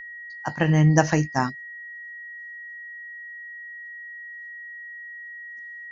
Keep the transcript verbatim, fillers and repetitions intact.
aprenent d'afaitar.